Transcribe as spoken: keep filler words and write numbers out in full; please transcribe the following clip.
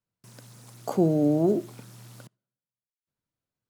苦